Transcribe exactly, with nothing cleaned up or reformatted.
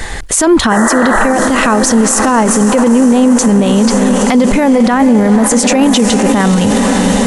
Sometimes he would appear at the house in disguise and give a new name to the maid, and appear in the dining room as a stranger to the family.